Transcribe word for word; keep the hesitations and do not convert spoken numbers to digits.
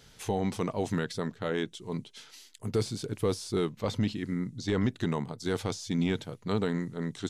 Form von Aufmerksamkeit und Und das ist etwas, was mich eben sehr mitgenommen hat, sehr fasziniert hat. Ne? Dann, dann kriegst